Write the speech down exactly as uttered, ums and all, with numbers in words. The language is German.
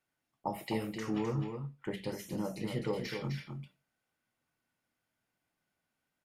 Auf deren Tour durch das nördliche Deutschland.